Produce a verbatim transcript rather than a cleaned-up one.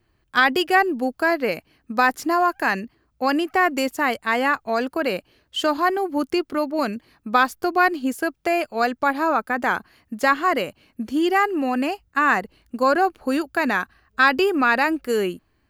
ᱟᱹᱰᱤᱜᱟᱱ ᱵᱩᱠᱟᱨ ᱨᱮ ᱵᱟᱪᱷᱱᱟᱣ ᱟᱠᱟᱱ, ᱚᱱᱤᱛᱟ ᱫᱮᱥᱟᱤ ᱟᱭᱟᱜ ᱚᱞ ᱠᱚᱨᱮ ᱥᱚᱦᱟᱱᱩᱵᱷᱩᱛᱤᱯᱨᱚᱵᱚᱱ ᱵᱟᱥᱛᱚᱵᱟᱛ ᱦᱤᱥᱟᱹᱵᱛᱮᱭ ᱚᱞ ᱯᱟᱲᱦᱟᱣ ᱟᱠᱟᱫᱟ, ᱡᱟᱦᱟᱸ ᱨᱮ ᱫᱷᱤᱨᱟᱱ ᱢᱚᱱᱮ ᱟᱨ ᱜᱚᱨᱚᱵᱽ ᱦᱩᱭᱩᱜ ᱠᱟᱱᱟ ᱟᱹᱰᱤ ᱢᱟᱨᱟᱝ ᱠᱟᱹᱭ ᱾